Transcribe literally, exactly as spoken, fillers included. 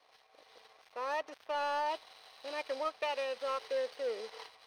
side to side. Then I can work that edge off there too.